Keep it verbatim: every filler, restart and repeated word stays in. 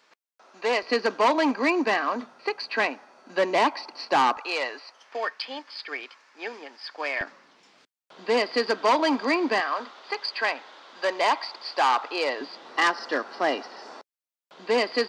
This is a Bowling Green-bound six train. The next stop is fourteenth Street, Union Square. This is a Bowling Green-bound six train. The next stop is Astor Place. This is